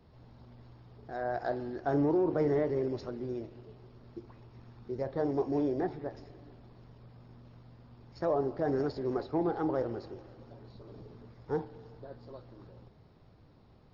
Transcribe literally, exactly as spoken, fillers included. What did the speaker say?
المرور بين يدي المصلين إذا كانوا مأمونين ما في بأس، سواء كان المسجد مسحوما أم غير مسحوم. ها؟